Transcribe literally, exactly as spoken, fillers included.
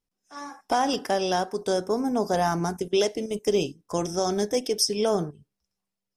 Πάλι καλά που το επόμενο γράμμα τη βλέπει μικρή, κορδώνεται και ψηλώνει.